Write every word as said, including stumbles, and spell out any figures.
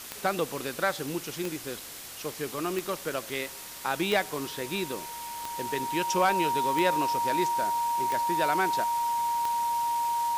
estando por detrás en muchos índices socioeconómicos, pero que había conseguido en veintiocho años de gobierno socialista en Castilla-La Mancha